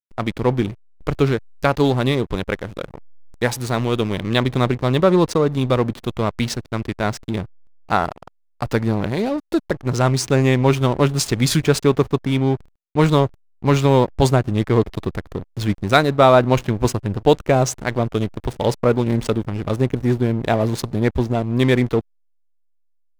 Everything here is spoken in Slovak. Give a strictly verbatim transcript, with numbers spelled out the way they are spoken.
aby to robili. Pretože táto úloha nie je úplne pre každého. Ja si to sám uvedomujem. Mňa by to napríklad nebavilo celé dní iba robiť toto a písať tam tie tasky a, a, a tak ďalej. Hej, ale to je tak na zamyslenie. Možno, možno ste vy súčasťou tohto tímu. Možno, možno poznáte niekoho, kto to takto zvykne zanedbávať. Môžete mu poslať tento podcast. Ak vám to niekto poslal, ospravedlňujem sa, dúfam, že vás nekritizujem. Ja vás osobne nepoznám. Nemierím to